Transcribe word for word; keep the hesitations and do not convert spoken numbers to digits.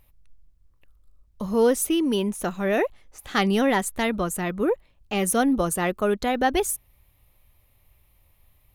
হো ছি মিন চহৰৰ স্থানীয় ৰাস্তাৰ বজাৰবোৰ এজন বজাৰ কৰোঁতাৰ বাবে